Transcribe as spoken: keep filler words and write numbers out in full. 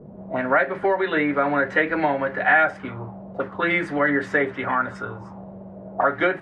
And right before we leave, I want to take a moment to ask you to please wear your safety harnesses. Our good